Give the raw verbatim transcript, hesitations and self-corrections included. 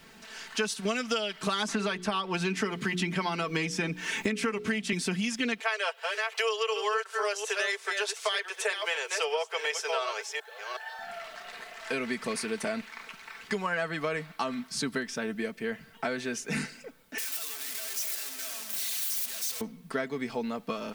Just one of the classes I taught was Intro to Preaching. Come on up, Mason. Intro to Preaching. So he's going to kind of do a little word for us today for just five to ten minutes. So welcome, Mason Donnelly. It'll be closer to ten. Good morning, everybody. I'm super excited to be up here. I was just... I love you guys. And, um, yeah, so Greg will be holding up a